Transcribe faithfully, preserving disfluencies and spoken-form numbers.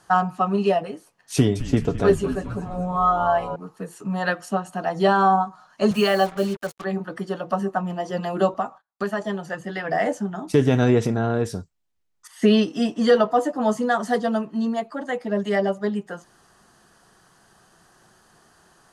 tan familiares. Sí, sí, Pues total. sí fue como, ay, pues me hubiera gustado estar allá. El Día de las Velitas, por ejemplo, que yo lo pasé también allá en Europa, pues allá no se celebra eso, ¿no? Sí, ya nadie hace nada de eso. Sí, y, y yo lo pasé como si nada, o sea, yo no, ni me acordé que era el Día de las Velitas.